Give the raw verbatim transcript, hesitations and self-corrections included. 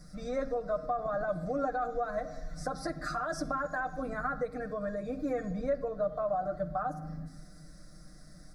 CA golgappa वाला वो लगा हुआ है। सबसे खास बात आपको यहाँ देखने को मिलेगी कि एमबीए गोलगप्पा वालों के पास